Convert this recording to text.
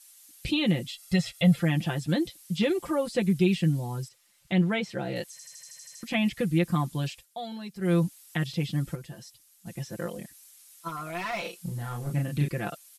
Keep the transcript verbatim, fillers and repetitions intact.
peonage, disenfranchisement, Jim Crow segregation laws, and race riots. Change could be accomplished only through agitation and protest, like I said earlier. All right. Now we're going to duke it out.